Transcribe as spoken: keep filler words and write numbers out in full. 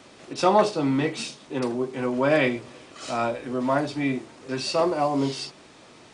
It's almost a mix in a, in a way. Uh, it reminds me, there's some elements